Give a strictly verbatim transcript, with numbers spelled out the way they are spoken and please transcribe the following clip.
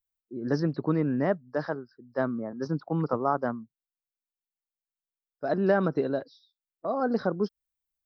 لازم تكون الناب دخل في الدم، يعني لازم تكون مطلعه دم. فقال لي لا ما تقلقش. اه قال لي خربوش